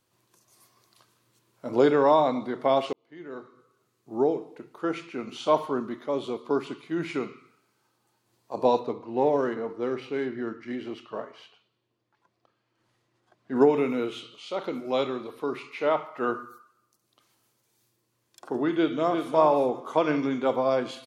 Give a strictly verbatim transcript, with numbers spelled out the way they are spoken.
And later on, the Apostle Peter wrote to Christians suffering because of persecution about the glory of their Savior, Jesus Christ. He wrote in his second letter, the first chapter, "For we did not follow cunningly devised